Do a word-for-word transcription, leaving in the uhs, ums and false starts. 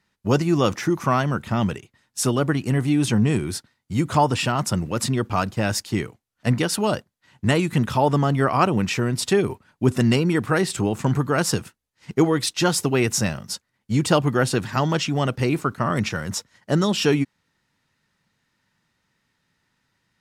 Whether you love true crime or comedy, celebrity interviews or news, you call the shots on what's in your podcast queue. And guess what? Now you can call them on your auto insurance too with the Name Your Price tool from Progressive. It works just the way it sounds. You tell Progressive how much you want to pay for car insurance, and they'll show you.